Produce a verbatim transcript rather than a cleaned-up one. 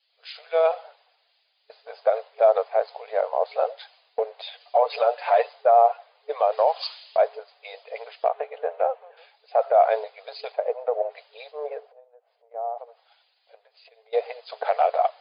Schüler ist es ganz klar das Highschool-Jahr im Ausland. Und Ausland heißt da immer noch weitestgehend englischsprachige Länder. Es hat da eine gewisse Veränderung gegeben jetzt in den letzten Jahren, ein bisschen mehr hin zu Kanada.